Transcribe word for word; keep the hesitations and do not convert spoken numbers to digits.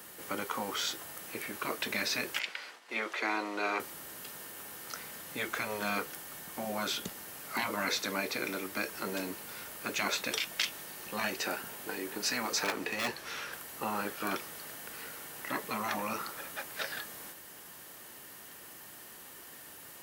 but of course if you've got to guess it, you can uh, you can uh, always overestimate it a little bit and then adjust it later. Now you can see what's happened here. I've uh, dropped the roller